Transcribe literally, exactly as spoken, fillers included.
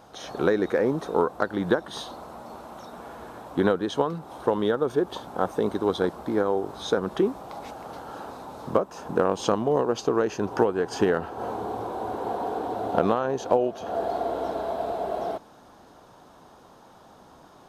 lelijke eend or ugly ducks. You know this one from the other vid. I think it was a P L seventeen. But there are some more restoration projects here. A nice old